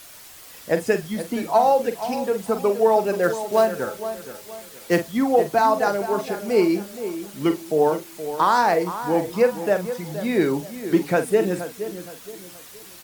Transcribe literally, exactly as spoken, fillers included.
and said, you see all the kingdoms of the world in their splendor. If you will bow down and worship me, Luke four, I will give them to you because it has